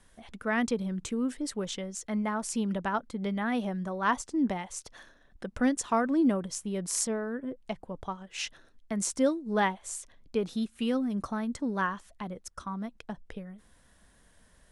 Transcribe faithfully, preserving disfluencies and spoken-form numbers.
had granted him two of his wishes and now seemed about to deny him the last and best, the prince hardly noticed the absurd equipage, and still less did he feel inclined to laugh at its comic appearance.